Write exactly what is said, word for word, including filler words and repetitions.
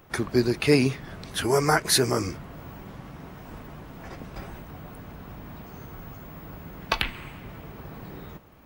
Could be the key to a maximum.